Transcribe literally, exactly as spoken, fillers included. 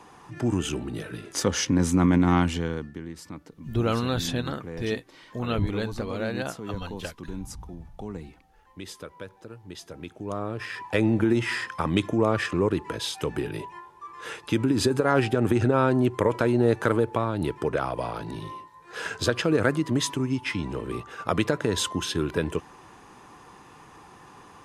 Což neznamená, že byli snad... Durant una cena té una violenta baralla a manžák. mister Petr, mister Mikuláš, English a Mikuláš Loripes to byli. Ti byli ze Drážďan vyhnáni pro tajné krvepáně podávání. Začali radit mistru Jičínovi, aby také zkusil tento